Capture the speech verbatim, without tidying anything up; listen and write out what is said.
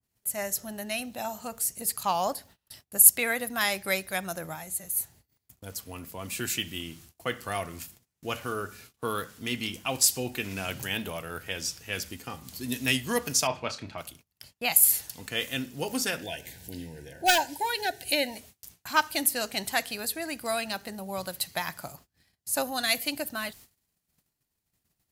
It says, when the name Bell Hooks is called, the spirit of my great-grandmother rises. That's wonderful. I'm sure she'd be quite proud of what her her maybe outspoken uh, granddaughter has has become. Now, you grew up in Southwest Kentucky. Yes. Okay, and what was that like when you were there? Well, growing up in Hopkinsville, Kentucky was really growing up in the world of tobacco. So when I think of my